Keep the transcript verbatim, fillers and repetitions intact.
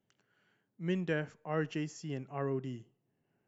MINDEF R J C and R O D